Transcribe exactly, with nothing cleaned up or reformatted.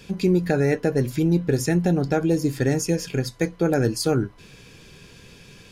La química de Eta Delphini presenta notables diferencias respecto a la del Sol.